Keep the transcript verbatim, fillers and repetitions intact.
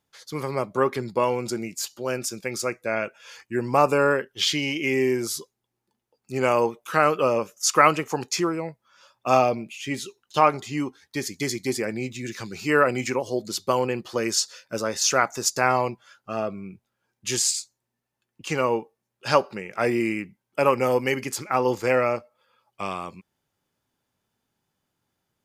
some of them have broken bones and need splints and things like that. Your mother, she is, you know, crown, uh, scrounging for material. Um, she's talking to you, Dizzy, Dizzy, Dizzy, I need you to come here. I need you to hold this bone in place as I strap this down. Um, just, you know, help me. I, I don't know, maybe get some aloe vera. Um,